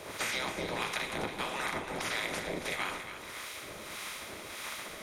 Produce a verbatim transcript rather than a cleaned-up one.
acció idolàtrica a una renúncia instintiva.